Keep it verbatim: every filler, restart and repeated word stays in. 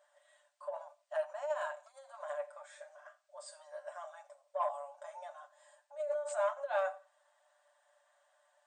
kom, är med i de här kurserna och så vidare. Det handlar inte bara om pengarna. Medan andra